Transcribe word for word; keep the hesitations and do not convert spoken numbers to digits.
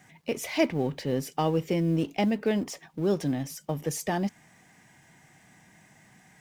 Its headwaters are within the Emigrant Wilderness of the Stanislaus